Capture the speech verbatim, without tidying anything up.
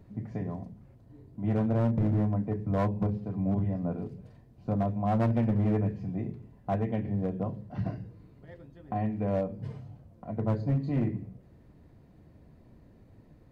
Fix అయ్యాం. మీరందరం TVM అంటే block buster movie అన్నారు. సో నాకు మా దానికంటే మీదే నచ్చింది, అదే కంటిన్యూ చేద్దాం. అండ్ అంటే ఫస్ట్ నుంచి